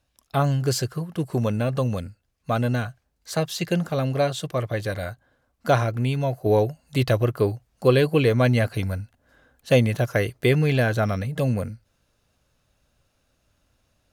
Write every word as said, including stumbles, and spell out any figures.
आं गोसोखौ दुखु मोनना दंमोन मानोना साफ-सिखोन खालामग्रा सुपारभाइजारआ गाहागनि मावख'आव दिथाफोरखौ गले-गले मानियाखैमोन, जायनि थाखाय बे मैला जानानै दंमोन।